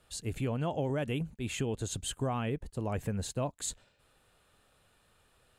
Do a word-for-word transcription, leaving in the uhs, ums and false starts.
If you're not already, be sure to subscribe to Life in the Stocks.